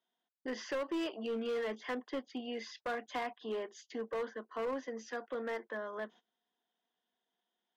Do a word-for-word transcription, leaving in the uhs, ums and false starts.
The Soviet Union attempted to use Spartakiads to both oppose and supplement the Olympics.